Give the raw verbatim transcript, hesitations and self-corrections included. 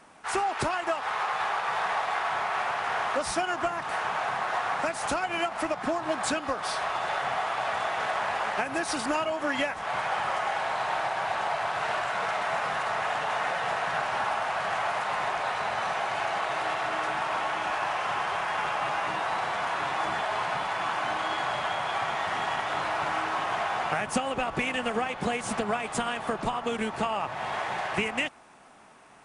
It's all tied up. The center back has tied it up for the Portland Timbers. And this is not over yet. It's all about being in the right place at the right time for Pa Modou Kah. The initial